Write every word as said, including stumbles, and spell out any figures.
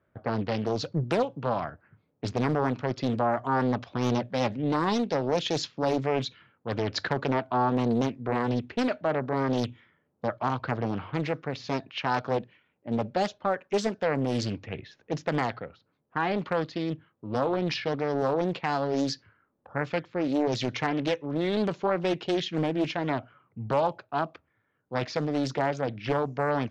On Bengals. Built Bar is the number one protein bar on the planet. They have nine delicious flavors, whether it's coconut, almond, mint brownie, peanut butter brownie. They're all covered in one hundred percent chocolate. And the best part isn't their amazing taste. It's the macros. High in protein, low in sugar, low in calories. Perfect for you as you're trying to get lean before vacation, or maybe you're trying to bulk up like some of these guys like Joe Burrow and